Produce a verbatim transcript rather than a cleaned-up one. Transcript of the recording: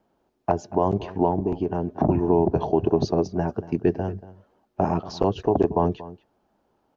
از بانک وام بگیرن، پول رو به خودروساز نقدی بدن و اقساط رو به بانک